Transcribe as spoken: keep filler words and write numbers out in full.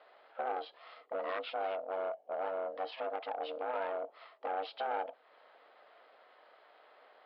Whereas when actually, when, when the struggle was born, there was still